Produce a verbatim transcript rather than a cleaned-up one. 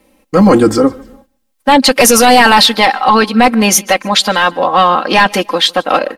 Nem mondjad, Zero. Nem csak ez az ajánlás, ugye, ahogy megnézitek mostanában a játékos, tehát a